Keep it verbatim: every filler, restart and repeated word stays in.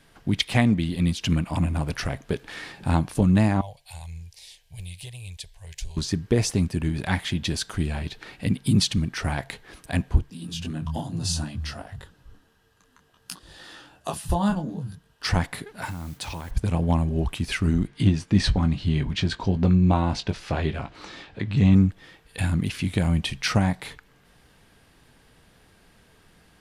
which can be an instrument on another track. But um, for now, um, when you're getting into Pro Tools, the best thing to do is actually just create an instrument track and put the instrument on the same track. A final track um, type that I want to walk you through is this one here, which is called the master fader. Again, um, if you go into track,